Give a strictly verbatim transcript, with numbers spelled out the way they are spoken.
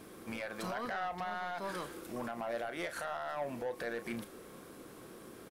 mierda de una cama, todo, todo. Una madera vieja, un bote de pintura.